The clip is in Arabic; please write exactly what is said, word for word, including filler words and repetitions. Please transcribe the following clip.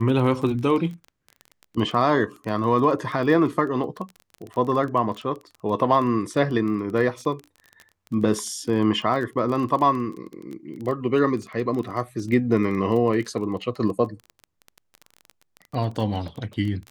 يعملها وياخد الدوري. مش عارف يعني، هو الوقت حاليا الفرق نقطة وفاضل أربع ماتشات. هو طبعا سهل إن ده يحصل، بس مش عارف بقى، لأن طبعا برضه بيراميدز هيبقى متحفز جدا إن هو يكسب الماتشات اللي فاضلة. اه طبعا اكيد.